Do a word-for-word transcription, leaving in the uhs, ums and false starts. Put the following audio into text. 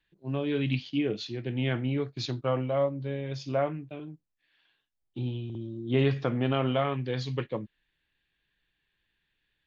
un odio dirigido. Si yo tenía amigos que siempre hablaban de Slamdunk y, y ellos también hablaban de Supercampeones.